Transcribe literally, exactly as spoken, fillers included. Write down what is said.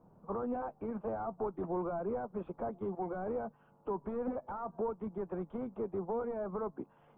χρόνια ήρθε από τη Βουλγαρία, φυσικά και η Βουλγαρία το πήρε από την κεντρική και τη βόρεια Ευρώπη.